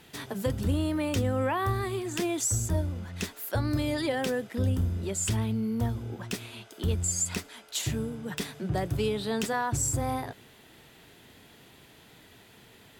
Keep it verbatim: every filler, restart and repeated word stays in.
The gleam in your eyes is so familiar, a gleam, yes I know it's true that visions are set.